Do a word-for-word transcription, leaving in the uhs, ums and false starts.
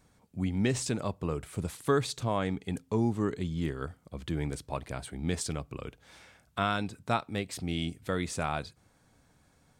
we missed an upload for the first time in over a year of doing this podcast. We missed an upload. And that makes me very sad.